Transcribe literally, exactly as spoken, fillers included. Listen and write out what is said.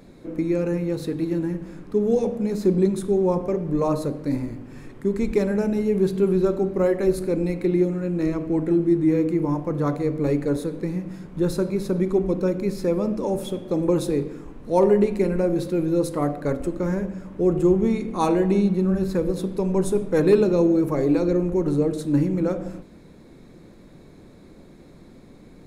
PR हैं या citizen हैं तो वो अपने सिबलिंग्स को वहाँ पर बुला सकते हैं, क्योंकि कनाडा ने ये विजिटर वीज़ा को प्रायोरिटाइज़ करने के लिए उन्होंने नया पोर्टल भी दिया है कि वहाँ पर जाके अप्लाई कर सकते हैं। जैसा कि सभी को पता है कि सेवन्थ ऑफ सितंबर से already Canada visitor visa start कर चुका है, और जो भी ऑलरेडी जिन्होंने सेवन सितंबर से पहले लगा हुए फाइल, अगर उनको रिजल्ट्स नहीं मिला